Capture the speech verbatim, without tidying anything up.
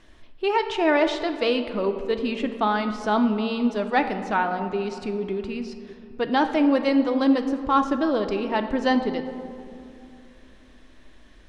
He had cherished a vague hope that he should find some means of reconciling these two duties, but nothing within the limits of possibility had presented it.